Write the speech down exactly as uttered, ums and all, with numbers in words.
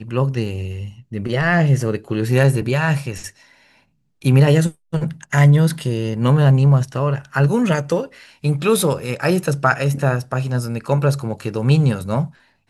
blog de, de viajes o de curiosidades de viajes. Y mira, ya son años que no me animo hasta ahora. Algún rato, incluso eh, hay estas, pa- estas páginas donde compras como que dominios, ¿no?